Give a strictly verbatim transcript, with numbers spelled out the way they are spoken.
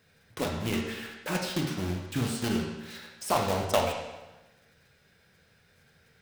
断念，他企图就是上网找